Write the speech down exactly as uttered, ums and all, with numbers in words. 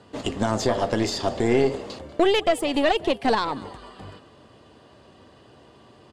உள்ளிட்ட செய்திகளை கேட்கலாம்.